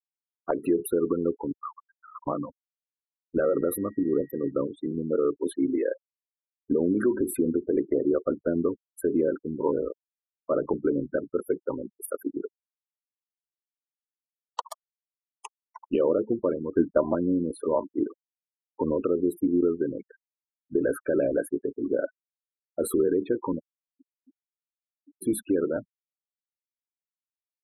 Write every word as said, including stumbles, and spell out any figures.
Aquí observen lo comprobado de la mano. La verdad es una figura que nos da un sinnúmero de posibilidades. Lo único que siento que le quedaría faltando sería algún roedor para complementar perfectamente esta figura. Y ahora comparemos el tamaño de nuestro vampiro con otras dos figuras de NECA, de la escala de las siete pulgadas. A su derecha con a su izquierda